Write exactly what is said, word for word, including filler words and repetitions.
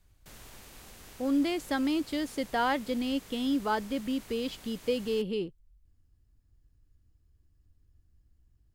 उं'दे समें च सितार जनेह् केईं वाद्य बी पेश कीते गे हे।